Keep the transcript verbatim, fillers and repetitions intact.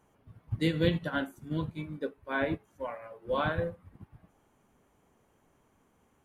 They went on smoking the pipe for a while.